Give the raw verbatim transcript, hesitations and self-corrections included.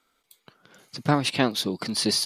The parish council consists